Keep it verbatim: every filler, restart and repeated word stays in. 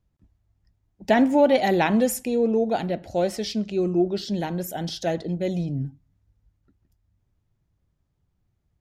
Dann wurde er Landesgeologe an der Preußischen Geologischen Landesanstalt in Berlin.